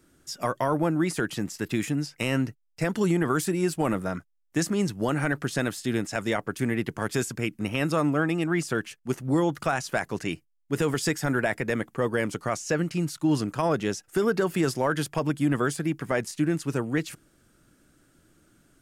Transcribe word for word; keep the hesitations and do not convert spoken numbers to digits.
are R one research institutions, and Temple University is one of them. This means one hundred percent of students have the opportunity to participate in hands-on learning and research with world-class faculty. With over six hundred academic programs across seventeen schools and colleges, Philadelphia's largest public university provides students with a rich